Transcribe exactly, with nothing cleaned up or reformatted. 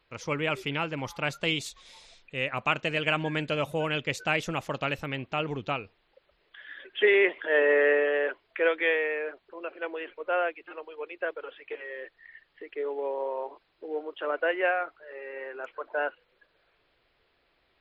resuelve al final demostrasteis, eh, aparte del gran momento de juego en el que estáis, una fortaleza mental brutal. Sí, eh, creo que fue una final muy disputada, quizá no muy bonita, pero sí que sí que hubo hubo mucha batalla, eh, las fuerzas